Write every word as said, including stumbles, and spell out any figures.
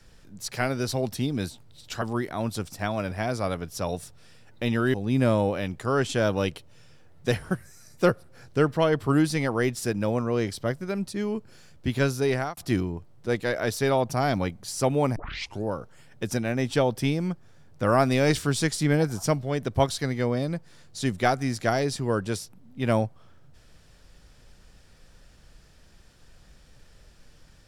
it's kind of this whole team is every ounce of talent it has out of itself. And you're Polino and Kurashev, like they're they're they're probably producing at rates that no one really expected them to, because they have to. Like I, I say it all the time, like someone has to score. It's an N H L team. They're on the ice for sixty minutes. At some point, the puck's going to go in. So you've got these guys who are just, you know,